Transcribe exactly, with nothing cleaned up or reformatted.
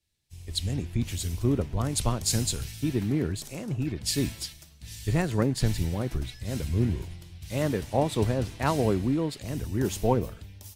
Its many features include a blind spot sensor, heated mirrors, and heated seats. It has rain-sensing wipers and a moonroof, and it also has alloy wheels and a rear spoiler.